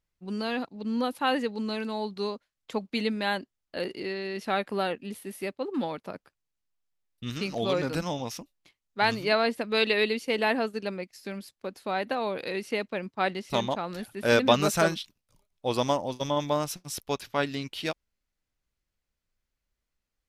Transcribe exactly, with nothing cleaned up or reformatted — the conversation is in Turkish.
Bunlar, bunlar sadece bunların olduğu çok bilinmeyen e, e, şarkılar listesi yapalım mı ortak? Hı hı, Pink olur, neden Floyd'un. olmasın? Hı Ben hı. yavaştan böyle öyle bir şeyler hazırlamak istiyorum Spotify'da. O e, şey yaparım, paylaşırım Tamam. çalma listesini, Ee, bir bana sen bakalım. o zaman o zaman bana sen Spotify linki